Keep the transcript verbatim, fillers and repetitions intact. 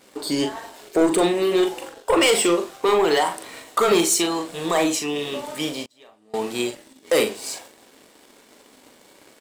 Que faltou um minuto. Começou, vamos lá. Começou mais um vídeo de Among Us.